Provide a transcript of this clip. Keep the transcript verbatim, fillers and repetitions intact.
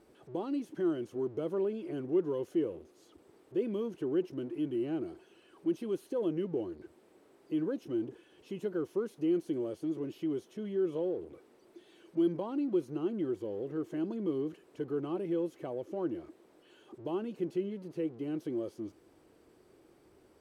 Bonnie's parents were Beverly and Woodrow Fields. They moved to Richmond, Indiana, when she was still a newborn. In Richmond, she took her first dancing lessons when she was two years old. When Bonnie was nine years old, her family moved to Granada Hills, California. Bonnie continued to take dancing lessons